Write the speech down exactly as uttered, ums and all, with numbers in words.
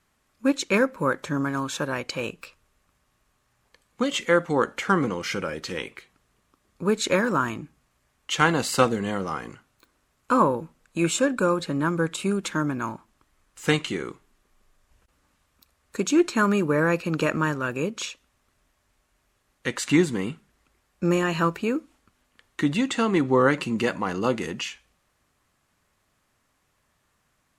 Which airport terminal should I take? Which airport terminal should I take? Which airline? China Southern Airline. Oh, you should go to number two terminal. Thank you. Could you tell me where I can get my luggage? Excuse me? May I help you? Could you tell me where I can get my luggage?